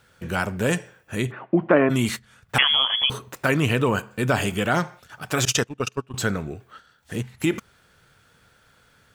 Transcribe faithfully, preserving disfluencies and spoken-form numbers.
garde, hej, utajených tajných hedov Eda Hegera a teraz ešte túto štvrtú cenovú. Hej. Keď